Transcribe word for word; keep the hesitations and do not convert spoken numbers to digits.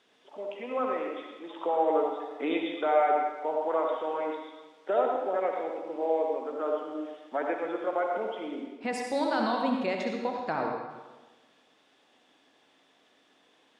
Continuamente, em escolas, em entidades, corporações, tanto com relação ao Outubro Rosa, Novembro Azul, mas é fazer o trabalho contínuo. Responda a nova enquete do portal.